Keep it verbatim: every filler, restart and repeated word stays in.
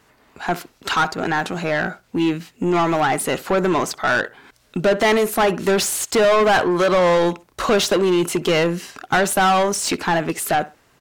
have talked about natural hair. We've normalized it for the most part. But then it's like there's still that little push that we need to give ourselves to kind of accept